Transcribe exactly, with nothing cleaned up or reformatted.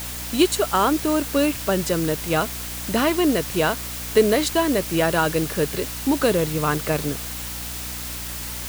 یہِ چھُ عام طور پٲٹھۍ پنچمنتیا، دھائیوانتیا تہٕ نشدھانتیا راگن خٲطرٕ مقرر یِوان کرنہٕ۔